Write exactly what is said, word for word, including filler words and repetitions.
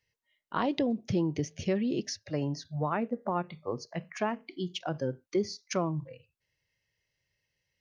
I don't think this theory explains why the particles attract each other this strongly.